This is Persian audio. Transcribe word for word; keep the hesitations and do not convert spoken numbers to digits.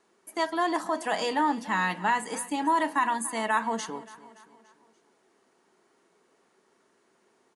استقلال خود را اعلام کرد و از استعمار فرانسه رها شد.